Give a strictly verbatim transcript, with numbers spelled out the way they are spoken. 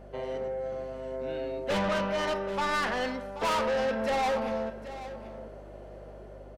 They were gonna find Father Dog.